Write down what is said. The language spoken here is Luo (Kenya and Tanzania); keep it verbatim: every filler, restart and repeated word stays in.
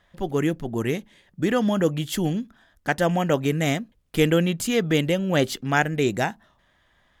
opogore opogore biro mondo gichung' kata mondo gine, kendo nitie bende ng'wech mar ndiga.